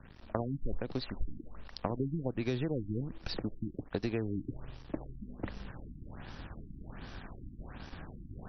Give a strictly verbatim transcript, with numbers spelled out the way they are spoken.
Alors on s'attaque aussi. Alors déjà on va dégager la zone, parce que la dégager.